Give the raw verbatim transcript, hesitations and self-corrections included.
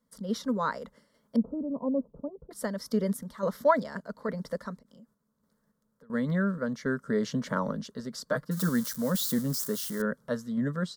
nationwide, including almost twenty percent of students in California, according to the company. The Rainier Venture Creation Challenge is expected to reach more students this year as the university